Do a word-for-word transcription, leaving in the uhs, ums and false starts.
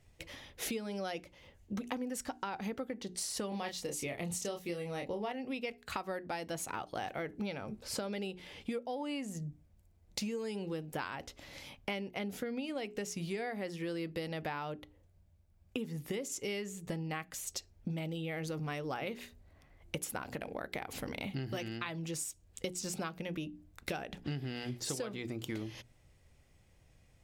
feeling like, we, I mean, this uh, Hypocrite did so much this year and still feeling like, well, why didn't we get covered by this outlet? Or, you know, so many, you're always dealing with that. And, and for me, like, this year has really been about, if this is the next many years of my life, it's not going to work out for me. Mm-hmm. Like, I'm just, it's just not going to be good. Mm-hmm. So, so what do you think you...